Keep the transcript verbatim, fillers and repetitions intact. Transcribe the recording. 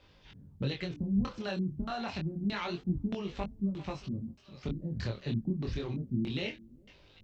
ولكن صوتنا لصالح جميع الفصول فصلا فصلا في الاخر الكل في رمته لا